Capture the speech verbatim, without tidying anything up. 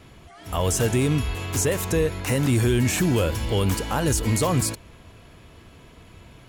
Außerdem Säfte, Handyhüllen, Schuhe und alles umsonst.